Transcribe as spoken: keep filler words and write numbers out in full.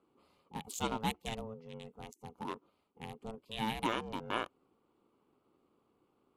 Eh, sono vecchie ruggini queste qua, eh, Turchia e Iran, ma